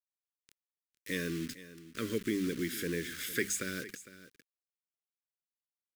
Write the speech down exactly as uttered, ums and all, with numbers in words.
And I'm hoping that we finish, fix that